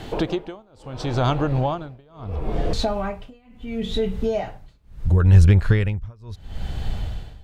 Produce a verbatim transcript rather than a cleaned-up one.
To keep doing this when she's one hundred and one and beyond. So I can't use it yet. Gordon has been creating puzzles